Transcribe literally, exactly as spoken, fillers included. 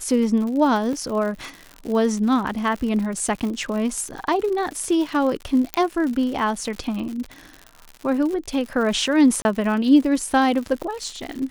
Susan was, or was not, happy in her second choice, I do not see how it can ever be ascertained, or who would take her assurance of it on either side of the question.